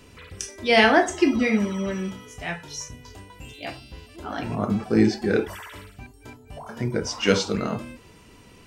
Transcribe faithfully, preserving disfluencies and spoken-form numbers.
Yeah, let's keep doing one steps. Yep, I like it. Come on, please get... I think that's just enough.